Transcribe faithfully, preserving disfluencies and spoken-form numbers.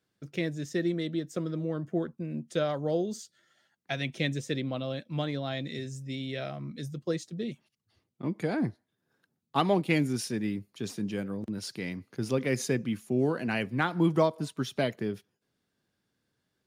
with Kansas City, maybe it's some of the more important uh, roles. I think Kansas City money, money line is the um, is the place to be. Okay. I'm on Kansas City just in general in this game because, like I said before, and I have not moved off this perspective,